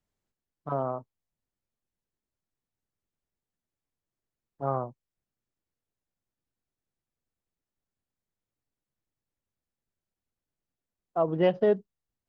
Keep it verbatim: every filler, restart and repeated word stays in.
हाँ हाँ अब जैसे